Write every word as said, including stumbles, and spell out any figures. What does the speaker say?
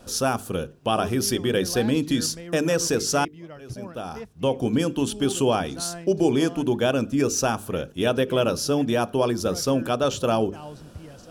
safra. Para receber as sementes, é necessário apresentar documentos pessoais, o boleto do Garantia Safra e a declaração de atualização cadastral